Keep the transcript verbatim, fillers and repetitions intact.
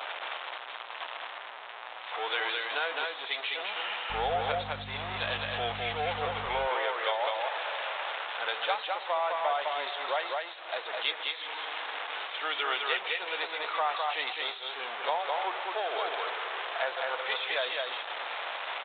For there is no distinction, for all have sinned and fall short of the glory of God, and are justified by his grace as a gift through the redemption that is in Christ Jesus, whom God put forward as a propitiation